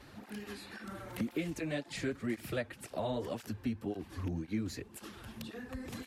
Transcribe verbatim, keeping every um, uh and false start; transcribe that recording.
The internet should reflect all of the people who use it.